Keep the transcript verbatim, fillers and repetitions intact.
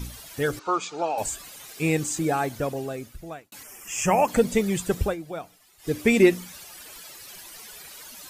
their first loss in N C double A play. Shaw continues to play well. Defeated